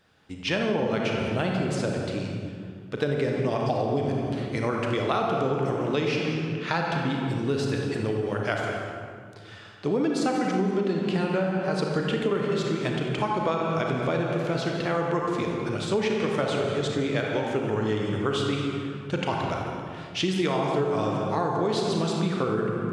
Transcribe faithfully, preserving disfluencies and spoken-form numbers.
The general election of nineteen seventeen, but then again, not all women. In order to be allowed to vote, a relation had to be enlisted in the war effort. The women's suffrage movement in Canada has a particular history, and to talk about it, I've invited Professor Tara Brookfield, an associate professor of history at Wilfrid Laurier University, to talk about it. She's the author of Our Voices Must Be Heard,